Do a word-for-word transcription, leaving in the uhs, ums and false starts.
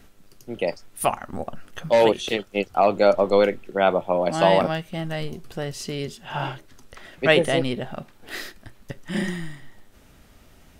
Okay. Farm one. Complete. Oh shit! I'll go. I'll go to grab a hoe. I why, saw one. Why can't I place seeds? Oh, right, I need a hoe.